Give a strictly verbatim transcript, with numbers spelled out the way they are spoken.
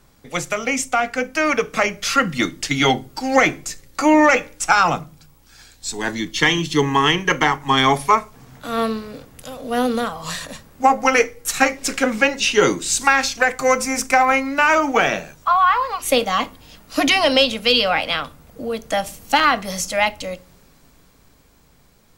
It was the least I could do to pay tribute to your great, great talent. So have you changed your mind about my offer? Um, well, no. What will it take to convince you? Smash Records is going nowhere. Oh, I wouldn't say that. We're doing a major video right now with the fabulous director,